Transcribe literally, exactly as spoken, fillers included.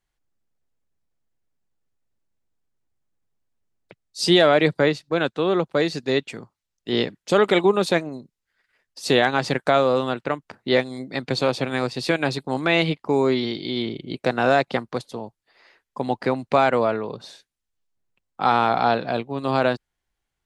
Sí, a varios países, bueno, a todos los países, de hecho. Eh, solo que algunos se han, se han acercado a Donald Trump y han empezado a hacer negociaciones, así como México y, y- y Canadá, que han puesto como que un paro a los, a, a- a algunos aranceles.